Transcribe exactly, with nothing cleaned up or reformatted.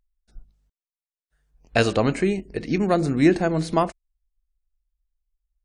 As Odometry, it even runs in real time on smartphones.